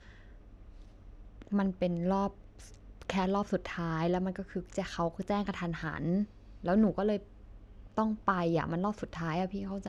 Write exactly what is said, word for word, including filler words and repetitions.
มันเป็นรอบแค่รอบสุดท้ายแล้วมันก็คือจะเขาคือแจ้งกระทันหันแล้วหนูก็เลยต้องไปอะมันรอบสุดท้ายอะพี่เข้าใจ